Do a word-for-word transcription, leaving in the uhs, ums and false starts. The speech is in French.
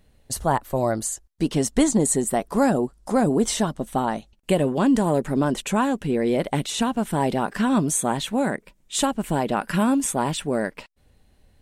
platforms. Because businesses that grow, grow with Shopify. Get a one dollar per month trial period at shopify.com slash work. Shopify.com slash work.